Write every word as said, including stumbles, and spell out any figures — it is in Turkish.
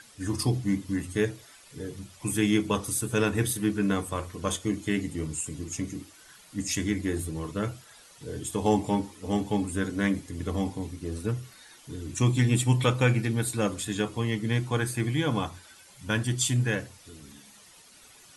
Çok büyük bir ülke. E, kuzeyi, batısı falan hepsi birbirinden farklı. Başka ülkeye gidiyormuşsun gibi. Çünkü üç şehir gezdim orada. E, işte Hong Kong, Hong Kong üzerinden gittim. Bir de Hong Kong'u gezdim. E, çok ilginç. Mutlaka gidilmesi lazım. İşte Japonya, Güney Kore seviliyor ama bence Çin de